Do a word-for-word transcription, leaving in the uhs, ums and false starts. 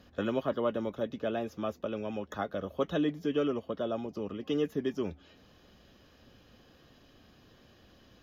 re le mokgatlo wa Democratic Alliance masepaleng wa Moqhaka re kgothaleditse jalo lekgotla la motse hore le kenye tshebetsong